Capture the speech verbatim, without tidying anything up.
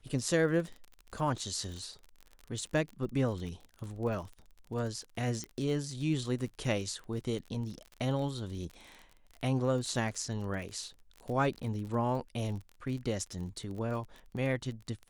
The conservative conscience's respectability of wealth was, as is usually the case with it in the annals of the Anglo-Saxon race, quite in the wrong and predestined to well-merited